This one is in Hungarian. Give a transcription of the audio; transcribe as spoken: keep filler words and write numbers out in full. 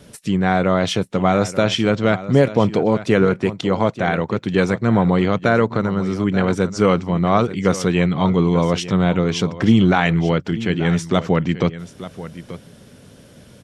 Palesztinára esett a választás, illetve miért pont ott jelölték ki a határokat? Ugye ezek nem a mai határok, hanem ez az úgynevezett zöld vonal. Igaz, hogy én angolul olvastam erről, és ott Green Line volt, úgyhogy én ezt lefordított.